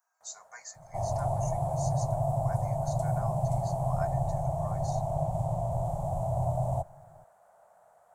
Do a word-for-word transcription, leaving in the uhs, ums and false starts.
So basically establishing a system where the externalities are added to the price.